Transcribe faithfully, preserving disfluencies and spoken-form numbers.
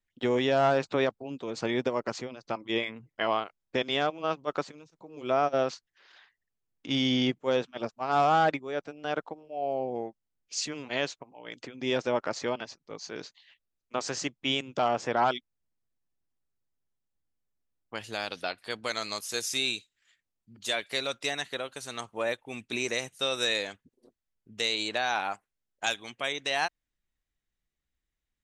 Yo ya estoy a punto de salir de vacaciones también. Me va- Tenía unas vacaciones acumuladas y pues me las van a dar y voy a tener como casi un mes, como veintiún días de vacaciones. Entonces, no sé si pinta hacer algo. Pues la verdad que, bueno, no sé si ya que lo tienes, creo que se nos puede cumplir esto de, de ir a algún país de